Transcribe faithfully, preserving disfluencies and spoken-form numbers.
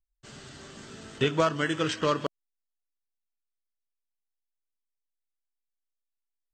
एक बार medical store पर